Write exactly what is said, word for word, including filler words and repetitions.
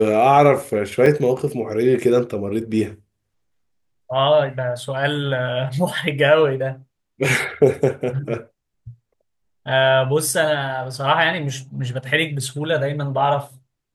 أعرف شوية مواقف محرجة كده أنت مريت بيها. اه ده سؤال آه، محرج قوي ده. آه بص انا بصراحه يعني مش مش بتحرج بسهوله، دايما بعرف